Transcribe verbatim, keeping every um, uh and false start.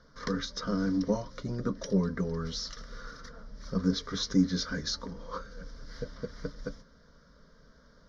First time walking the corridors of this prestigious high school.